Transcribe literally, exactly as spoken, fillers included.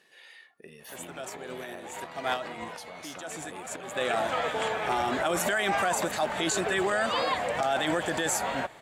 That's the best way to win, is to come out and be just as aggressive as they are. Um, I was very impressed with how patient they were. Uh, they worked the disc